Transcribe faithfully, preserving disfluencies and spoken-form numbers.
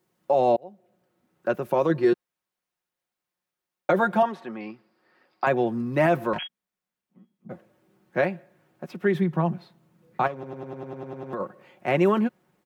all that the Father gives. Whoever comes to me, I will never. Okay? That's a pretty sweet promise. I will never. Anyone who